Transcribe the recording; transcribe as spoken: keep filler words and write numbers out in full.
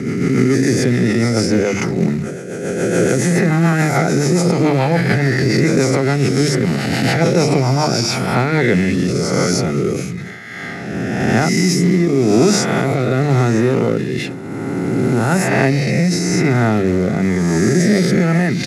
sehr tun. Das ist doch überhaupt keine Kritik, das ist doch gar nicht böse gemeint. Er hat das doch nur als Frage nicht äußern dürfen. Ja, ist mir bewusst, aber dann nochmal sehr deutlich. Du hast ein Testszenario angenommen, das ist ein Experiment.